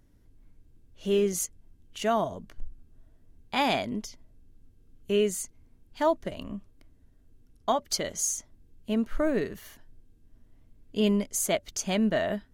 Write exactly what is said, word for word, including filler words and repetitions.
his job and is helping Optus improve. In September